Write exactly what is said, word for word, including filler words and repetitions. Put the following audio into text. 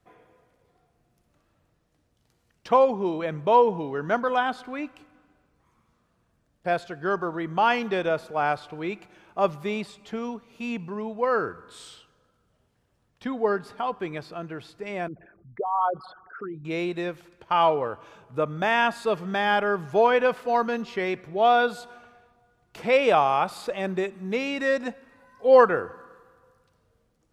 Tohu and bohu. Remember last week? Pastor Gerber reminded us last week of these two Hebrew words. Two words helping us understand God's creative power. The mass of matter, void of form and shape, was chaos, and it needed order.